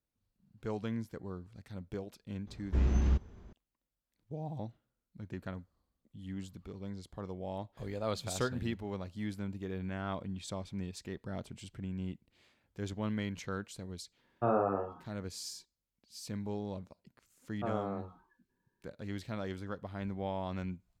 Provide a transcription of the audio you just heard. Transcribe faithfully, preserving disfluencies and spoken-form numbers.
buildings that were like kind of built into the wall. Like they've kind of used the buildings as part of the wall. Oh yeah, that was so fascinating. Certain people would like use them to get in and out, and you saw some of the escape routes, which was pretty neat. There's one main church that was uh, kind of a s- symbol of like freedom. Uh, that like it was kind of like it was like right behind the wall, and then